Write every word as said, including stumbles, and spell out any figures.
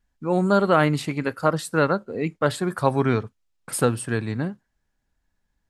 Ve onları da aynı şekilde karıştırarak e, ilk başta bir kavuruyorum kısa bir süreliğine.